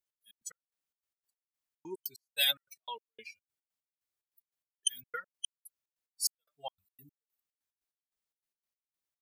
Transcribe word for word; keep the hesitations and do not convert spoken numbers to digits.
Enter. Move to standard calibration. Enter. Step one.